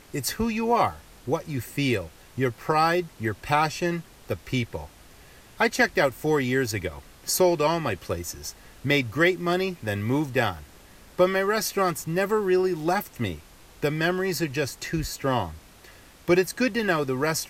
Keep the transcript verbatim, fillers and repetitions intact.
It's who you are, what you feel, your pride, your passion, the people. I checked out four years ago, sold all my places, made great money, then moved on. But my restaurants never really left me. The memories are just too strong. But it's good to know the restaurant